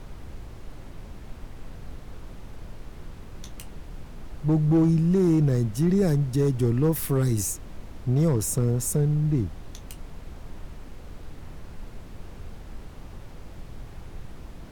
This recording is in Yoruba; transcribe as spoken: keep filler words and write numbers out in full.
Gbogbo ilé Nàìjíríà ń jẹ jollof rice ní ọ̀sán Sunday.